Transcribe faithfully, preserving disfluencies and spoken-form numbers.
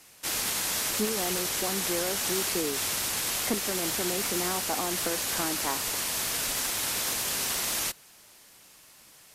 U M H one zero three two. Confirm information Alpha on first contact.